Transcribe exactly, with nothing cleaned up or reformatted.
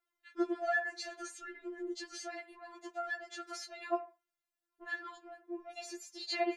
Что-то свое, что-то свое, не могу, что-то свое. Месяц встречали.